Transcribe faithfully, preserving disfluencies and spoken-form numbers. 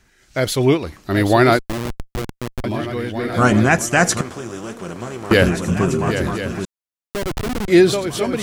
Absolutely. I mean, why not? Right, and that's that's completely liquid. A money market yeah. is completely yeah, yeah. Is so if somebody